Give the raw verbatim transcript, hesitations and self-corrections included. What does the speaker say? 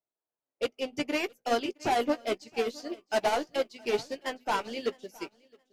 It integrates early childhood education, adult education, and family literacy.